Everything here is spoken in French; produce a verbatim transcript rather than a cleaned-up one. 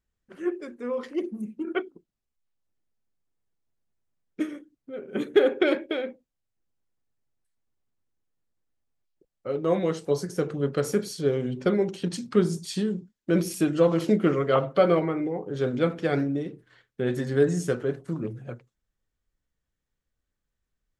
C'était horrible. Euh, non, moi je pensais que ça pouvait passer parce que j'avais eu tellement de critiques positives, même si c'est le genre de film que je regarde pas normalement, et j'aime bien Pierre Ninet. J'avais été dit, vas-y, ça peut être cool.